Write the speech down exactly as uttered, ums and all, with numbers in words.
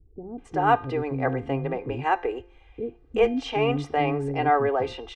stopped doing everything to make me happy, it changed things in our relationship.